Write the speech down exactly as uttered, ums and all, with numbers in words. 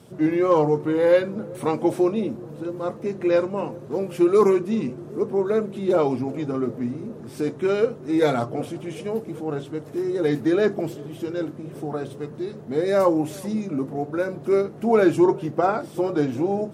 Union européenne, francophonie, c'est marqué clairement. Donc je le redis, le problème qu'il y a aujourd'hui dans le pays, c'est qu'il y a la Constitution qu'il faut respecter, il y a les délais constitutionnels qu'il faut respecter, mais il y a aussi le problème que tous les jours qui passent sont des jours